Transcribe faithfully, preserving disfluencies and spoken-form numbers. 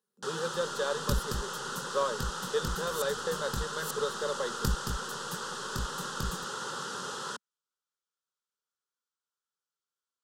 ଦୁଇ ହଜାର ଚାରି ମସିହାରେ Roy Filmfare life time achievement ପୁରସ୍କାର ପାଇଥିଲେ।